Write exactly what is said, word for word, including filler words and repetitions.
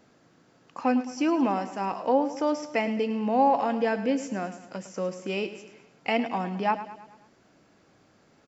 Consumers are also spending more on their business associates and on their